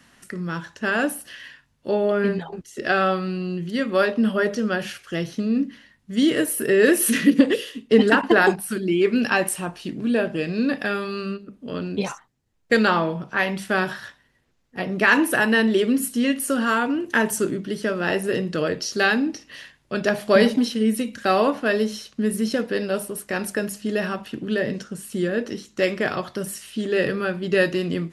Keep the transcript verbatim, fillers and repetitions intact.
gemacht hast. Und Genau. ähm, wir wollten heute mal sprechen, wie es ist, in Lappland zu leben als Hapiulerin. Ähm, und Ja, genau, einfach einen ganz anderen Lebensstil zu haben als so üblicherweise in Deutschland. Und da freue ich ja, mich riesig drauf, weil ich mir sicher bin, dass es ganz, ganz viele HaPiUler interessiert. Ich denke auch, dass viele immer wieder den